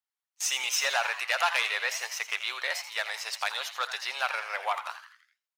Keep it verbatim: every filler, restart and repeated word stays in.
S'inicia la retirada gairebé sense queviures i amb els espanyols protegint la rereguarda.